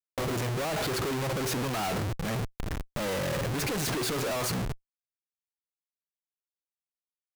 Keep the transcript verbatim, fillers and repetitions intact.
por exemplo, ah, que as coisas vão aparecer do nada, né? É, por isso que as pessoas, elas